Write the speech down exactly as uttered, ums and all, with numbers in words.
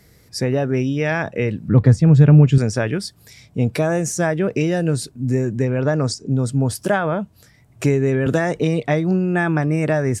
O sea, ella veía, el, lo que hacíamos eran muchos ensayos, y en cada ensayo ella nos, de, de verdad nos, nos mostraba que de verdad eh, hay una manera de